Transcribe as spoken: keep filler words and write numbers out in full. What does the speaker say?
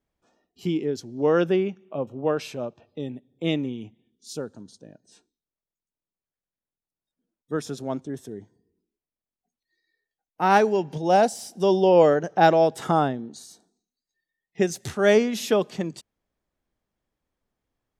He is worthy of worship in any circumstance. Verses one through three. I will bless the Lord at all times. His praise shall continue